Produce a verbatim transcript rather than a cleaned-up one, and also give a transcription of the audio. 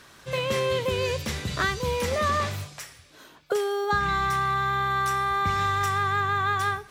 I'm in love.